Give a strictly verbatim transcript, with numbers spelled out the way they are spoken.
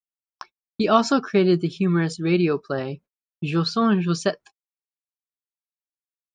He also created the humorous radio play "Joson Josette".